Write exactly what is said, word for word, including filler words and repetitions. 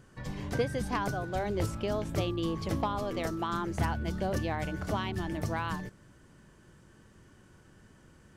This is how they'll learn the skills they need to follow their moms out in the goat yard and climb on the rock.